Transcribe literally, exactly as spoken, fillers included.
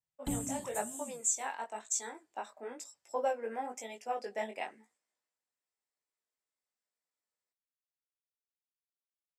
orientale de la Provincia appartient, par contre, probablement au territoire de Bergame.